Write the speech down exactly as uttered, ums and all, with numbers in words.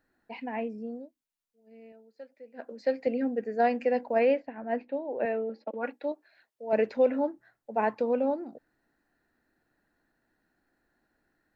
إحنا عايزينه، ووصلت ل وصلت ليهم بdesign كده كويس عملته آآ وصورته ووريته لهم وبعته لهم.